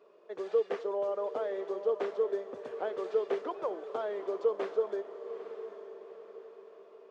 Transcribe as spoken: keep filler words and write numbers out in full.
I go to me, so I go to me, to me, I go to me, come no, I go to me, to me.